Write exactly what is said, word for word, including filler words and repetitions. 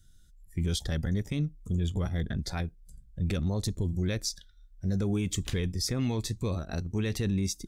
If you just type anything, you just go ahead and type and get multiple bullets. Another way to create the same multiple uh, bulleted list